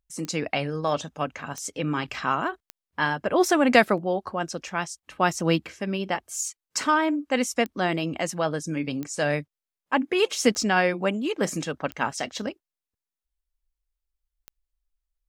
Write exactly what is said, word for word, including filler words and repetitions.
listen to a lot of podcasts in my car, uh, but also when I go for a walk once or twice, twice a week. For me, that's time that is spent learning as well as moving. So I'd be interested to know when you listen to a podcast, actually.